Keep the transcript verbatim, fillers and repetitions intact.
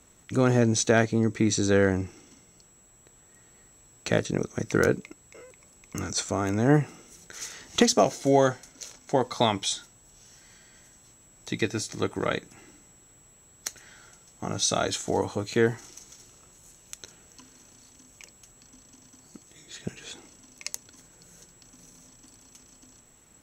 going ahead and stacking your pieces there and catching it with my thread. And that's fine there. It takes about four four clumps to get this to look right on a size four hook here. Just gonna just